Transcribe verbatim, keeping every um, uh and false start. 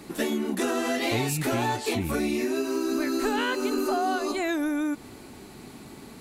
Then good is cooking for you. We're cooking for you.